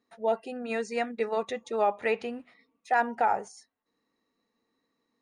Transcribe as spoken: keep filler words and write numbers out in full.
working museum devoted to operating tramcars.